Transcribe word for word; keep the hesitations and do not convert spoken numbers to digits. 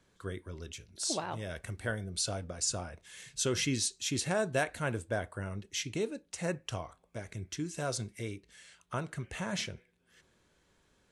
great religions. Oh, wow. Yeah, comparing them side by side. So she's she's had that kind of background. She gave a TED Talk back in two thousand eight on compassion.